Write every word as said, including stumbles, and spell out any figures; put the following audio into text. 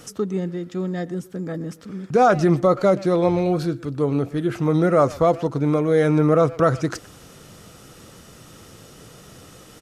Студия regiune din stânga Nestrului. Da, din păcate eu l-am auzit pe domnul Filip și m-a mirat faptul că dumnealui a enumerat practic